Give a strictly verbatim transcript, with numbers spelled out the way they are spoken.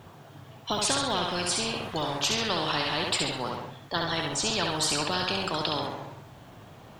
學生話佢知黃珠路係喺屯門，但係唔知有冇小巴經嗰度